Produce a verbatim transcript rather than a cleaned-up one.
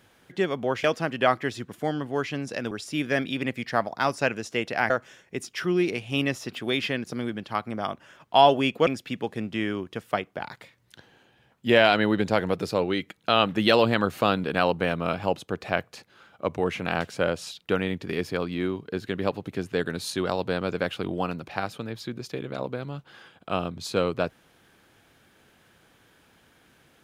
abortion jail time to doctors who perform abortions and they receive them even if you travel outside of the state to act. It's truly a heinous situation. It's something we've been talking about all week. What things people can do to fight back? Yeah, I mean, we've been talking about this all week. Um, the Yellowhammer Fund in Alabama helps protect abortion access. Donating to the A C L U is going to be helpful because they're going to sue Alabama. They've actually won in the past when they've sued the state of Alabama. Um, so that